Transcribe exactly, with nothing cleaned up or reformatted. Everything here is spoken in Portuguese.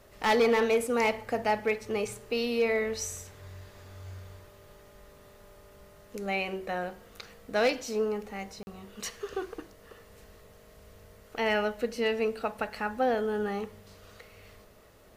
ali na mesma época da Britney Spears. Lenda. Doidinha, tadinha. Ela podia vir em Copacabana, né?